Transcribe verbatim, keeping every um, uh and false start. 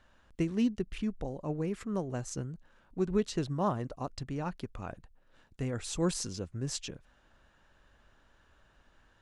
They lead the pupil away from the lesson with which his mind ought to be occupied. They are sources of mischief.